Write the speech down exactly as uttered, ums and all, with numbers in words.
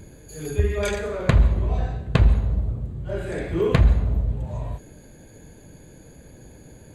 En de drie lijkt er even. Dat is echt goed.